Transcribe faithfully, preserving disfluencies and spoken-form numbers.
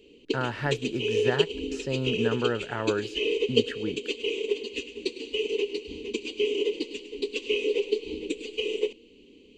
uh, has the exact same number of hours each week.